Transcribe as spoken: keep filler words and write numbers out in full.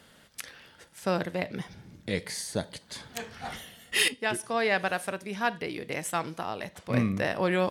För vem? Exakt. Jag skojar bara för att vi hade ju det samtalet på mm. ett, och då